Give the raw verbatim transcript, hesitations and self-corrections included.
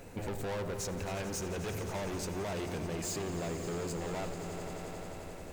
for, but sometimes in the difficulties of life it may seem like there isn't a lot